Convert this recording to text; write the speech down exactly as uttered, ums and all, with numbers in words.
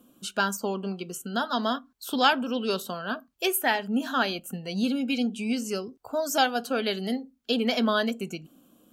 ben sordum gibisinden ama sular duruluyor sonra. Eser nihayetinde yirmi birinci yüzyıl konservatörlerinin eline emanet ediliyor.